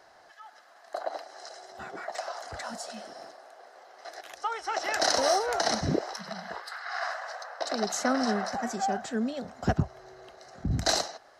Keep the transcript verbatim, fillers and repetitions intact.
慢慢找，不着急。遭遇侧行。哦，这个枪子打几下致命，快跑！